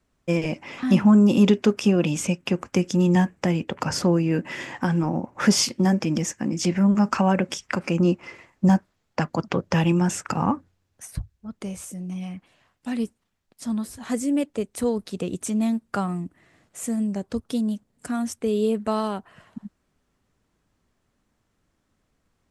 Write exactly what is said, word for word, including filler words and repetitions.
で、日はい。本にいる時より積極的になったりとか、そういう、あの、不思、なんていうんですかね、自分が変わるきっかけになったことってありますか？そうですね。やっぱり、その、初めて長期でいちねんかん住んだ時に関して言えば、